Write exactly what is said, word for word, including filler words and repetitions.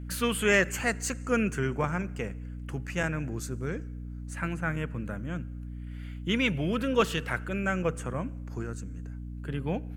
극소수의 최측근들과 함께 도피하는 모습을 상상해 본다면 이미 모든 것이 다 끝난 것처럼 보여집니다. 그리고